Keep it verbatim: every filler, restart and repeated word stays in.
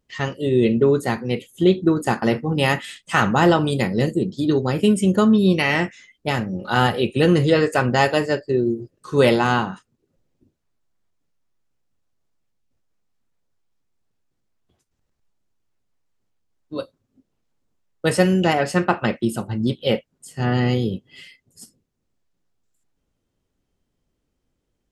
ทางอื่นดูจาก Netflix ดูจากอะไรพวกเนี้ยถามว่าเรามีหนังเรื่องอื่นที่ดูไหมจริงๆก็มีนะอย่างอ่าอีกเรื่องหนึ่งที่เราจะจำได้ก็จะคือคูเอล่าเวอร์ชันไลฟ์แอคชั่นปรับใหม่ปีสองพันยี่สิบเอ็ดใช่